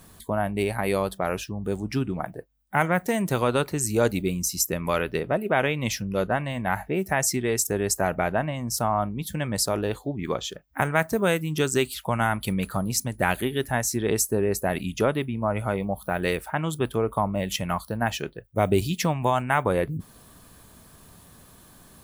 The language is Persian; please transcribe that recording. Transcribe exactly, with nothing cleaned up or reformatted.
کننده حیات براشون به وجود اومده. البته انتقادات زیادی به این سیستم وارده، ولی برای نشون دادن نحوه تاثیر استرس در بدن انسان میتونه مثال خوبی باشه. البته باید اینجا ذکر کنم که مکانیسم دقیق تاثیر استرس در ایجاد بیماری‌های مختلف هنوز به طور کامل شناخته نشده و به هیچ عنوان نباید